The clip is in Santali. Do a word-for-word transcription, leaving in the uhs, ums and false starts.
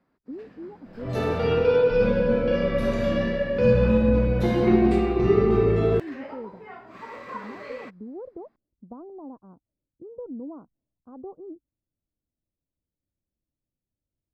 ᱫᱩᱣᱟᱹᱨ ᱫᱚ ᱵᱟᱝ ᱞᱟᱲᱟᱜᱼᱟ ᱤᱧ ᱫᱚ ᱱᱚᱣᱟ ᱟᱫᱚ ᱤᱧ